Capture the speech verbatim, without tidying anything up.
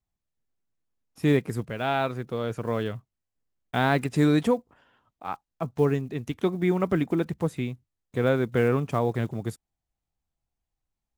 Sí, de que superarse y todo ese rollo. Ah, qué chido. De hecho, a- a- por en, en TikTok vi una película tipo así, que era de, pero era un chavo que como que